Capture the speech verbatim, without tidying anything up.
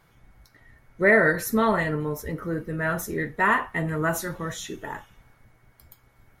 Rarer small animals include the mouse-eared bat and the lesser horseshoe bat.